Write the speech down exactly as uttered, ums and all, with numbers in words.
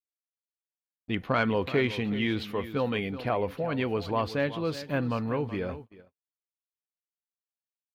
The prime location used for filming in California was Los Angeles and Monrovia.